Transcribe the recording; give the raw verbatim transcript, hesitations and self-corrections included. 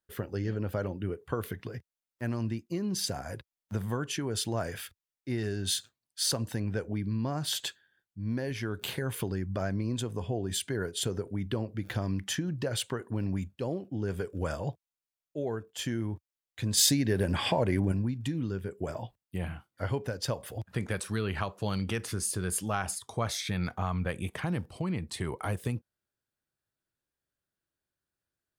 differently, even if I don't do it perfectly. And on the inside, the virtuous life is something that we must measure carefully by means of the Holy Spirit so that we don't become too desperate when we don't live it well, or too conceited and haughty when we do live it well. Yeah. I hope that's helpful. I think that's really helpful and gets us to this last question um, that you kind of pointed to. I think